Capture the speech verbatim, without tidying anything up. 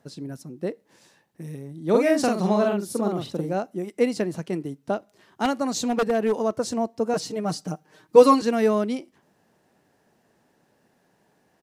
私皆さんで、えー、預言者の共柄の妻の一人がエリシャに叫んでいった。あなたのしもべである私の夫が死にました。ご存知のように